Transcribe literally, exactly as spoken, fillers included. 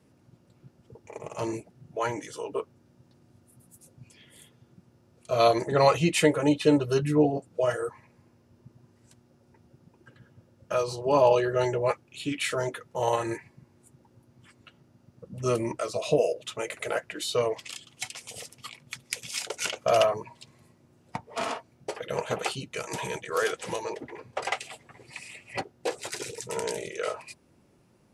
Unwind these a little bit. Um, you're going to want heat shrink on each individual wire. As well, you're going to want heat shrink on them as a whole to make a connector. So um, I don't have a heat gun handy right at the moment. Uh, yeah.